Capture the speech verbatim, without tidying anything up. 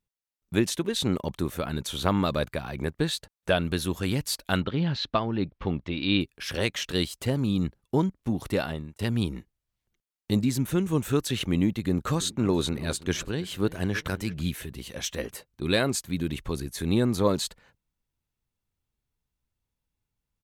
Willst du wissen, ob du für eine Zusammenarbeit geeignet bist? Dann besuche jetzt andreasbaulig punkt de Schrägstrich Termin und buch dir einen Termin. In diesem fünfundvierzig-minütigen kostenlosen Erstgespräch wird eine Strategie für dich erstellt. Du lernst, wie du dich positionieren sollst,